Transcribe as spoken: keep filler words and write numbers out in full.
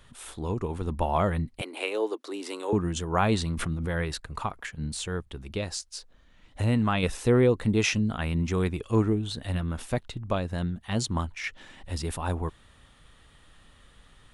float over the bar and inhale the pleasing odors arising from the various concoctions served to the guests. And in my ethereal condition, I enjoy the odors and am affected by them as much as if I were